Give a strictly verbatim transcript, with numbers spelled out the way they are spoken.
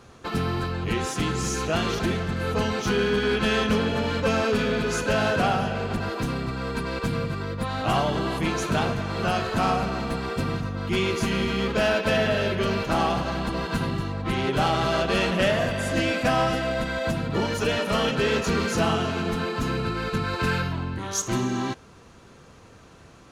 Es ist ein Stück vom schönen Oberösterreich, auf ins Trachtertal geht's über Berg und Tal. Wir laden herzlich ein, unsere Freunde zu sein. Bist du